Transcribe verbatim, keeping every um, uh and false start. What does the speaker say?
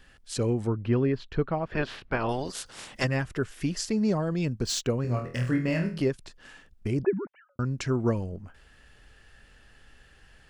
So Virgilius took off his spells, and after feasting the army and bestowing on every man a gift, bade them return to Rome.